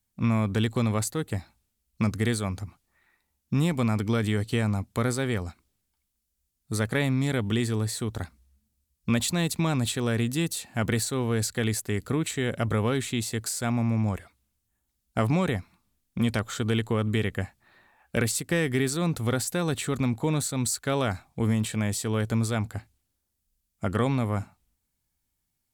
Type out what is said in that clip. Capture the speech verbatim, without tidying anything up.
Но далеко на востоке, над горизонтом, небо над гладью океана порозовело. За краем мира близилось утро. Ночная тьма начала редеть, обрисовывая скалистые кручи, обрывающиеся к самому морю. А в море, не так уж и далеко от берега, рассекая горизонт, вырастала черным конусом скала, увенчанная силуэтом замка. Огромного,